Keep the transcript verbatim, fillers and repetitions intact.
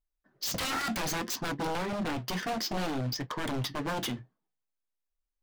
Stable deserts may be known by different names according to the region.